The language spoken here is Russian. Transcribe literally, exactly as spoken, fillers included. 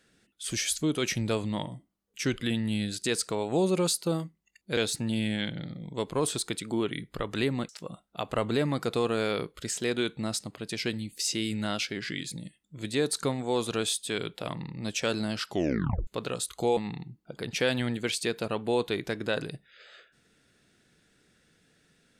существует очень давно, чуть ли не с детского возраста. Это не вопрос из категории проблемы, а проблема, которая преследует нас на протяжении всей нашей жизни. В детском возрасте, там, начальная школа, подростком, окончание университета, работа и так далее.